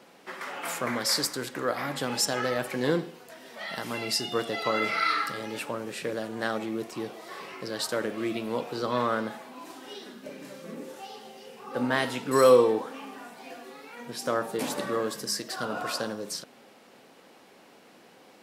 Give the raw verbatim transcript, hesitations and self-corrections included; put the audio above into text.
from my sister's garage on a Saturday afternoon at my niece's birthday party, and just wanted to share that analogy with you as I started reading what was on the Magic Grow, the starfish that grows to six hundred percent of its